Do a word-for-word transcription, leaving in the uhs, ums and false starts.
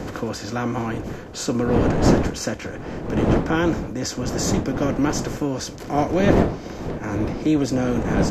of course, is landmine, Summarord, et cetera, et cetera. But in Japan, this was the Super God Master Force artwork, and he was known as